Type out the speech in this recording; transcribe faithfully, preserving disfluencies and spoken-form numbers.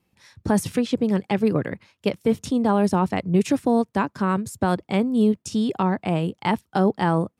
plus free shipping on every order. Get fifteen dollars off at Nutrafol dot com, spelled N U T R A F O L